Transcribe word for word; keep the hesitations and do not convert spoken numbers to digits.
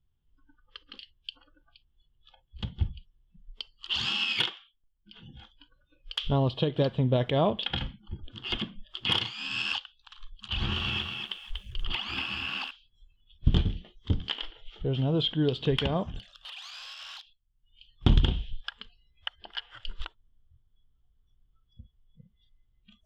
Now let's take that thing back out. There's another screw let's take out.